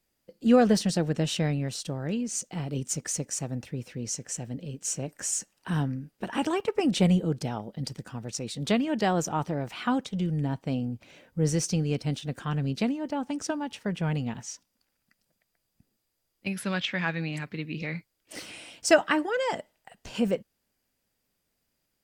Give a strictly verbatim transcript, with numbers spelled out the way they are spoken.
Your listeners are with us sharing your stories at eight six six, seven three three, six seven eight six. Um, but I'd like to bring Jenny Odell into the conversation. Jenny Odell is author of How to Do Nothing, Resisting the Attention Economy. Jenny Odell, thanks so much for joining us. Thanks so much for having me. Happy to be here. So I want to pivot